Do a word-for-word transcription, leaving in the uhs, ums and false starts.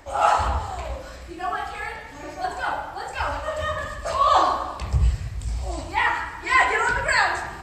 You know what, Karen? Let's go. Let's go.